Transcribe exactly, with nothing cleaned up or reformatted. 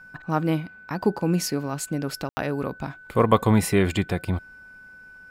Hlavne, akú komisiu vlastne dostala Európa? Tvorba komisie je vždy takým